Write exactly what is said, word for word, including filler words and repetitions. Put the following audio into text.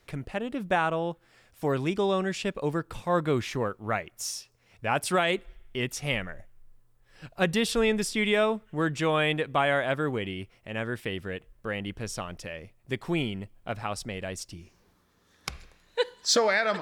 competitive battle for legal ownership over cargo short rights. That's right, it's Hammer. Additionally, in the studio, we're joined by our ever-witty and ever-favorite Brandy Passante, the queen of house-made iced tea. So, Adam,